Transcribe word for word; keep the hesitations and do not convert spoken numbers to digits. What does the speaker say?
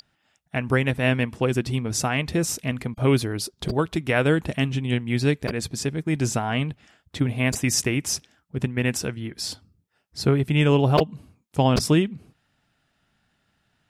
and Brain F M employs a team of scientists and composers to work together to engineer music that is specifically designed to enhance these states within minutes of use. So if you need a little help falling asleep,